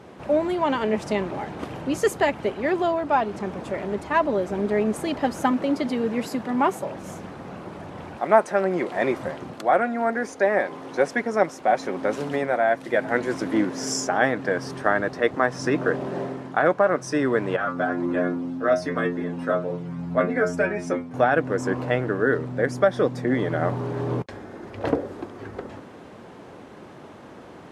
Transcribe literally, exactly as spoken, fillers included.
only want to understand more. We suspect that your lower body temperature and metabolism during sleep have something to do with your super muscles. I'm not telling you anything. Why don't you understand? Just because I'm special doesn't mean that I have to get hundreds of you scientists trying to take my secret. I hope I don't see you in the outback again, or else you might be in trouble. Why don't you go study some platypus or kangaroo? They're special too, you know.